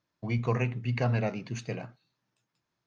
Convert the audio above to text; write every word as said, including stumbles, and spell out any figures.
Mugikorrek bi kamera dituztela.